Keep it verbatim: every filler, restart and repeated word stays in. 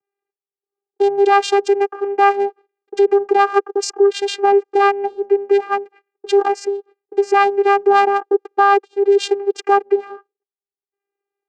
निराशाजनक ਹੁੰਦਾ ਹੈ ਜਦੋਂ ਗ੍ਰਾਹਕ ਉਸ ਕੋਸ਼ਿਸ਼ ਵੱਲ ਧਿਆਨ ਨਹੀਂ ਦਿੰਦੇ ਹਨ ਜੋ ਅਸੀਂ ਡਿਜ਼ਾਈਨਰਾਂ ਦੁਆਰਾ ਉਤਪਾਦ ਕ੍ਰੀਏਸ਼ਨ ਵਿੱਚ ਕਰਦੇ ਹਾਂ।